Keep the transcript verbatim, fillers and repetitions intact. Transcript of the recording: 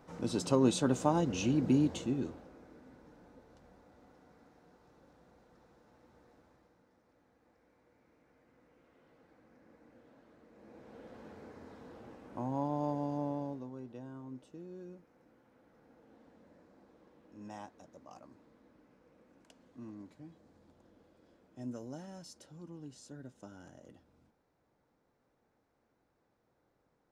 This is totally certified G B two. All the way down to matte at the bottom. Okay. And the last totally certified